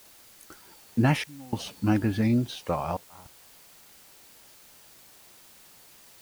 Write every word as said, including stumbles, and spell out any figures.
National's magazine style article.